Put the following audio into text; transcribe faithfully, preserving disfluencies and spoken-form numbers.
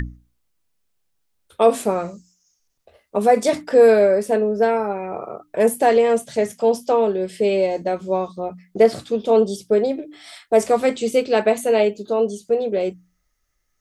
Enfin, on va dire que ça nous a installé un stress constant, le fait d'avoir, euh, d'être tout le temps disponible. Parce qu'en fait, tu sais que la personne, elle est tout le temps disponible. Elle est